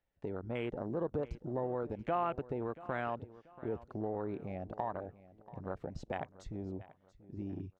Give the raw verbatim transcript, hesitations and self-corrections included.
They were made a little bit lower than God, but they were crowned with glory and honor, in reference back to the